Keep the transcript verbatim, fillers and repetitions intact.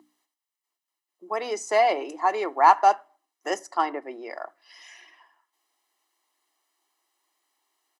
what do you say? How do you wrap up this kind of a year?